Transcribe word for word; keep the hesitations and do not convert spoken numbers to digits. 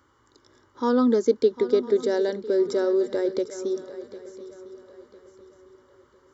How long does it take to get to Jalan Pelajau by taxi?